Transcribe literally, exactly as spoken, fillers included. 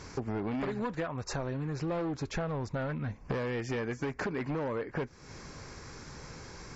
It, but it would get on the telly. I mean, there's loads of channels now, isn't there? There is, yeah. There's, they couldn't ignore it, could